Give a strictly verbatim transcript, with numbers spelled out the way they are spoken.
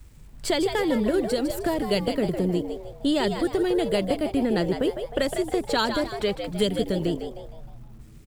చలికాలంలో జంస్కార్ గడ్డకడుతుంది. ఈ అద్భుతమైన గడ్డకట్టిన నదిపై ప్రసిద్ధ చాదర్ ట్రెక్ జరుగుతుంది.